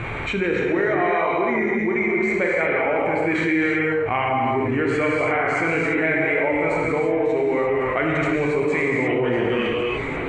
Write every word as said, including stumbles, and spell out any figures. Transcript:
Shanice, where, uh, what do you what do you expect out of the offense this year? Um, with yourself behind center, do you have any offensive goals, or are you just more so team goal oriented?